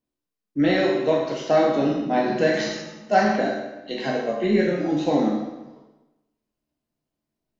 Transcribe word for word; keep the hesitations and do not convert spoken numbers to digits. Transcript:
Mail dokter Stouten mei de tekst: Tanke, ik ha de papieren ûntfongen.